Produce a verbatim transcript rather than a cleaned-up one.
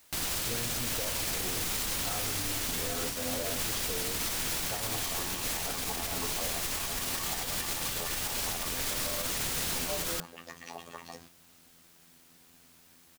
When he got to school, Ali was out of the store, down the street, and into the car.